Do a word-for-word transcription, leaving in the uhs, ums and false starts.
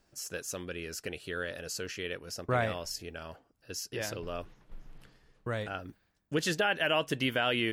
that somebody is going to hear it and associate it with something right. else, you know, is, yeah. is so low. Right. Um, which is not at all to devalue